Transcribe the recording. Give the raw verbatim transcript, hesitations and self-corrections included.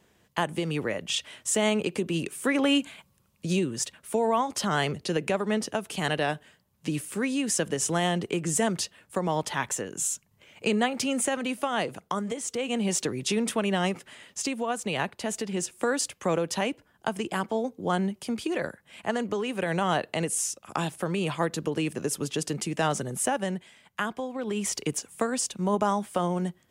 at Vimy Ridge, saying it could be freely used for all time to the Government of Canada, the free use of this land exempt from all taxes. In nineteen seventy-five, on this day in history, June twenty-ninth, Steve Wozniak tested his first prototype of the Apple one computer. And then, believe it or not, and it's, uh, for me, hard to believe that this was just in two thousand seven, Apple released its first mobile phone